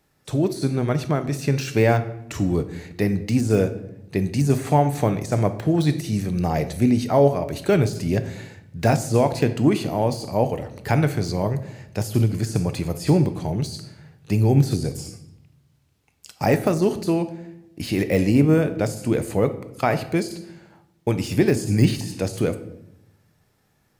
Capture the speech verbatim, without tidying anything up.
Todsünde manchmal ein bisschen schwer tue. Denn diese, denn diese Form von, ich sag mal, positivem Neid will ich auch, aber ich gönne es dir, das sorgt ja durchaus auch oder kann dafür sorgen, dass du eine gewisse Motivation bekommst, Dinge umzusetzen. Eifersucht so, ich erlebe, dass du erfolgreich bist und ich will es nicht, dass du